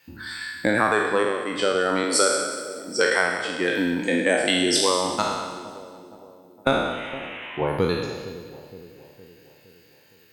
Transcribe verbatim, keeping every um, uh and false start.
and how they play with each other. I mean, is that is that kind of what you get in, in F E as well? Uh, uh, why, but it.